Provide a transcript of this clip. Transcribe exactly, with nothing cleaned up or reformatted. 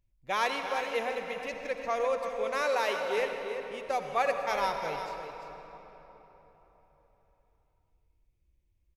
गाड़ी पर एहन विचित्र खरोच कोना लागि गेल, ई तऽ बड़ खराप अछि।